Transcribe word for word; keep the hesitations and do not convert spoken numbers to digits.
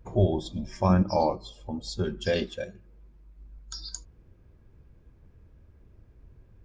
Course in Fine Arts from Sir J J